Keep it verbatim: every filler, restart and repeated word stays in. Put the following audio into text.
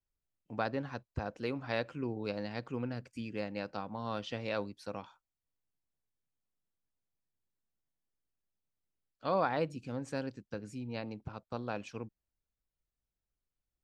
وبعدين هت... هتلاقيهم هياكلوا، يعني هياكلوا منها كتير، يعني طعمها شهي قوي بصراحة. اه عادي، كمان سهلة التخزين، يعني انت هتطلع الشرب.